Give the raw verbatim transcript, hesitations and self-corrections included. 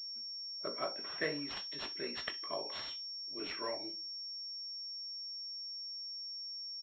about the phase displaced pulse was wrong.